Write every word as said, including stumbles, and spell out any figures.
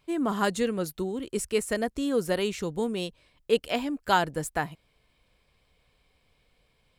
مہاجر مزدور اس کے صنعتی و زرعی شعبوں میں ایک اہم کار دستہ ہیں۔